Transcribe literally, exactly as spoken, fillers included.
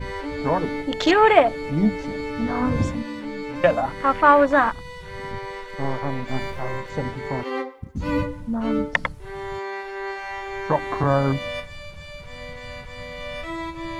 Got it. You killed it? Yes. Nice. Get that? How far was that? Oh, um, uh, seventy-five. Nice. Drop crow.